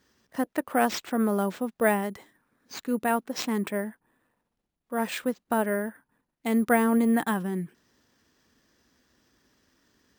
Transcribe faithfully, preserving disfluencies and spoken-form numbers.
Cut the crust from a loaf of bread, scoop out the center, brush with butter, and brown in the oven.